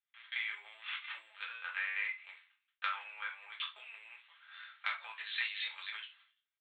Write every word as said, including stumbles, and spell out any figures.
peru, fuga, né? Então é muito comum acontecer isso, inclusive